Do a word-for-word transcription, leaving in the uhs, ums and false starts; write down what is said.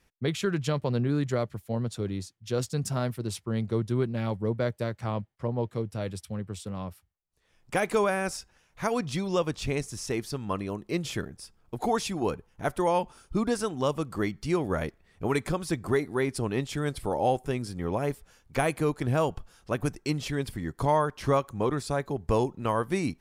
Make sure to jump on the newly dropped performance hoodies just in time for the spring. Go do it now. Rhoback dot com, promo code Titus, twenty percent off. Geico asks, how would you love a chance to save some money on insurance? Of course you would. After all, who doesn't love a great deal, right? And when it comes to great rates on insurance for all things in your life, Geico can help. Like with insurance for your car, truck, motorcycle, boat, and R V.